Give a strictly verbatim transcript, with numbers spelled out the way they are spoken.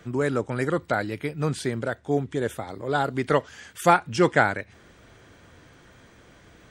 Un duello con le Grottaglie che non sembra compiere fallo. L'arbitro fa giocare.